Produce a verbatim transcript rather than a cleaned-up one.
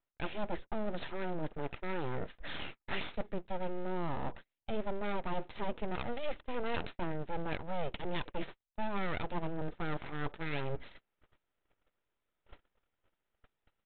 I hear this all the time with my clients. I should be doing more, even though they've taken at least ten actions in that week, and yet they still are giving themselves hard time.